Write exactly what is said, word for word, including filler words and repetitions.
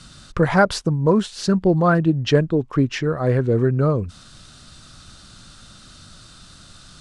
Perhaps the most simple-minded, gentle creature I have ever known.